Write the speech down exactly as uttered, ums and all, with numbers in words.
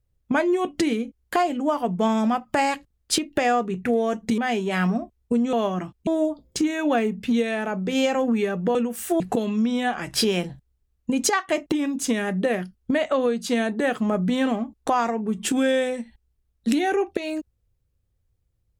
manyuti ka ilwoko bongo mapek ci pe obi two ma iyamo onyoro tye wa i pyera abiro wiye abolo fu i kom mia acel ni cake tin ceng adek me o ceng adek ma bino kot obi cwer lyeto piny